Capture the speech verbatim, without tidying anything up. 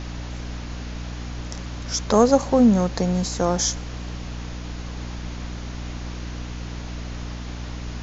что за хуйню ты несешь